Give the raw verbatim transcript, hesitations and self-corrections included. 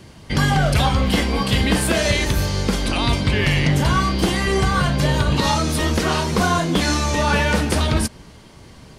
Tom King will keep me safe. Tom King. Tom King lockdown. Arms will drop on you. I am Thomas.